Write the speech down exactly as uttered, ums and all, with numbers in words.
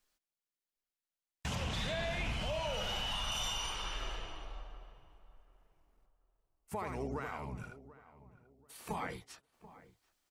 Final round. Fight.